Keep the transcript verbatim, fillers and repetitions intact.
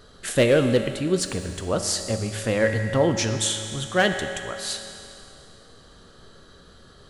Fair liberty was given to us, every fair indulgence was granted to us.